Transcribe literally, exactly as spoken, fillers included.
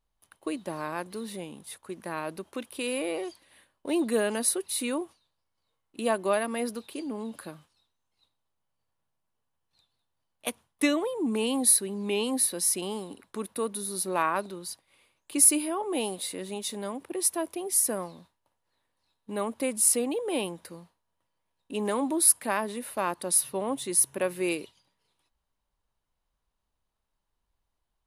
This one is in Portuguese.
Cuidado, gente, cuidado, porque o engano é sutil e agora mais do que nunca. É tão imenso, imenso assim, por todos os lados, que se realmente a gente não prestar atenção, não ter discernimento e não buscar de fato as fontes para ver